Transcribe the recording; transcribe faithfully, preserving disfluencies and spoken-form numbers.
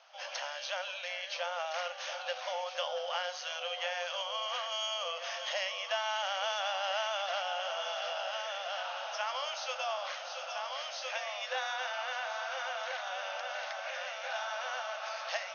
تجلی کرد خدا و از روی او حیدر تمام شد تمام شد حیدر